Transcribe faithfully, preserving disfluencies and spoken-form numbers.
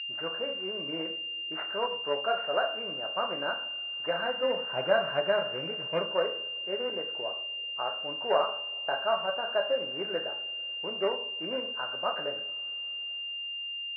ᱡᱚᱠᱷᱮᱡ ᱤᱧ ᱢᱤᱫ ᱥᱴᱚᱠ ᱵᱨᱳᱠᱟᱨ ᱥᱟᱞᱟᱜ ᱤᱧ ᱧᱟᱯᱟᱢᱮᱱᱟ ᱡᱟᱦᱟᱸᱭ ᱫᱚ ᱦᱟᱡᱟᱨ ᱦᱟᱡᱟর ᱨᱮᱸᱜᱮᱡ ᱦᱚᱲ ᱠᱚᱭ ᱮᱲᱮ ᱞᱮᱫ ᱠᱚᱣᱟ ᱟᱨ ᱩᱱᱠᱩᱣᱟᱜ ᱴᱟᱠᱟ ᱦᱟᱛᱟ ᱠᱟᱛᱮ ᱧᱤᱨ ᱞᱮᱫᱟ ᱩᱱᱫᱚ ᱤᱧᱤᱧ ᱟᱠᱵᱟᱠ ᱞᱮᱱᱟ।